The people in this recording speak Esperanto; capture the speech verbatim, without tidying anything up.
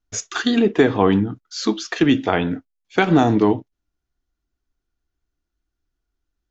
Tri leterojn subskribitajn: Fernando.